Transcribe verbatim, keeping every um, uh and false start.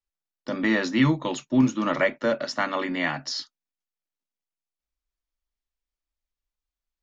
També es diu que els punts d'una recta estan alineats.